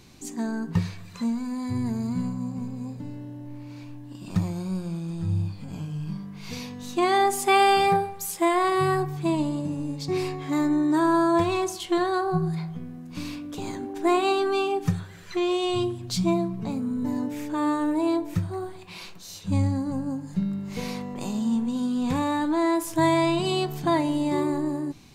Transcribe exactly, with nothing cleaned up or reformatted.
So good, yeah. You say I'm selfish, I know it's true. Can't blame me for reaching when I'm falling for you. Baby, I'm a slave for you.